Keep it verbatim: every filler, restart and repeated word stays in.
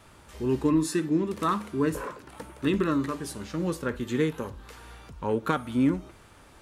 Colocou no segundo, tá? O est... Lembrando, tá, pessoal? Deixa eu mostrar aqui direito, ó. Ó, o cabinho.